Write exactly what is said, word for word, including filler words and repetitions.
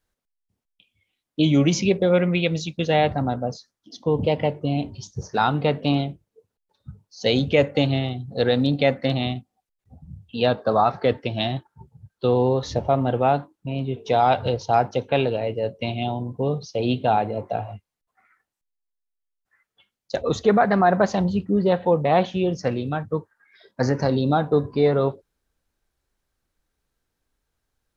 ये यूडीसी के पेपर में भी एमसीक्यूज आया था हमारे पास। इसको क्या कहते हैं? इस्तिस्लाम कहते हैं, सही कहते हैं, रमी कहते हैं, या तवाफ कहते हैं। तो सफ़ा मरवा में जो चार सात चक्कर लगाए जाते हैं उनको सही कहा जाता है। उसके बाद हमारे पास एमसीक्यूज है। For dash years Halima took Hazrat Halima took care of